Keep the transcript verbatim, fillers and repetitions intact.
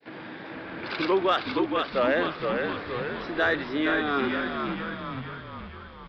Boa, boa, só é, só é, cidadezinha.